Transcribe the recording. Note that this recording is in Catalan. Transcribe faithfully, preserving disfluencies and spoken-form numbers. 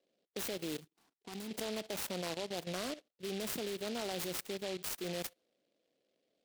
És a dir, quan entra una persona a governar, primer se li dona la gestió dels diners